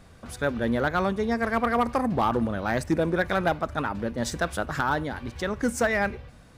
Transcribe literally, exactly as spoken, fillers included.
subscribe dan nyalakan loncengnya agar kabar-kabar terbaru mengenai Lesti dan Bilar kalian dapatkan update-nya setiap saat hanya di channel kesayangan